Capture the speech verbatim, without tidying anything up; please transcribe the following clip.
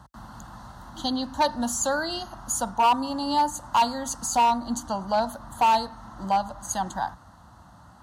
Can you put Masuri Subramania's Ayers song into the Love Fi Love soundtrack?